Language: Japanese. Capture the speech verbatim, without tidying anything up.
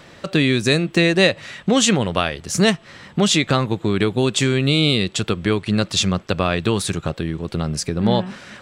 という前提で、もしもの場合ですね、もし韓国旅行中にちょっと病気になってしまった場合どうするかということなんですけども、うん、